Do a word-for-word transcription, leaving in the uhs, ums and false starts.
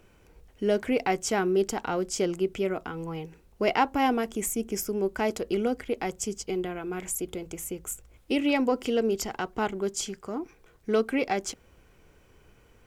Lokri acham mita auchiel gi piero ang'wen. We apaya ma Kisii Kisumu kaeto ilokri achich e ndara mar C twenty-six. Iriembo kilomita apar gochiko. Lokri acham